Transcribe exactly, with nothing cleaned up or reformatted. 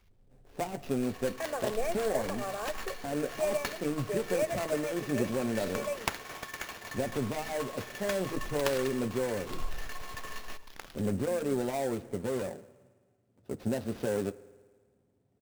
factions that form and act in different combinations with one another that provide a transitory majority. The majority will always prevail, so it's necessary that